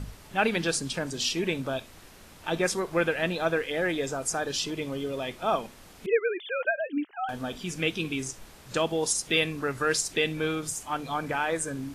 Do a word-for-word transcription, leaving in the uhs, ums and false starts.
not even just in terms of shooting, but I guess were, were there any other areas outside of shooting where you were like, oh, he didn't really show that at E three, and like he's making these double spin, reverse spin moves on on guys, and